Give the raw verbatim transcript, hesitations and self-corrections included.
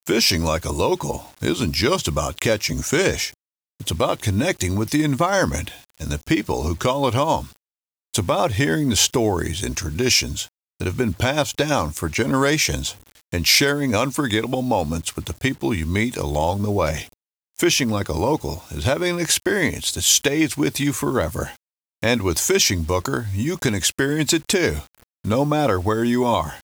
Fishing like a local isn't just about catching fish. It's about connecting with the environment and the people who call it home. It's about hearing the stories and traditions that have been passed down for generations and sharing unforgettable moments with the people you meet along the way. Fishing like a local is having an experience that stays with you forever. And with Fishing Booker, you can experience it too, no matter where you are.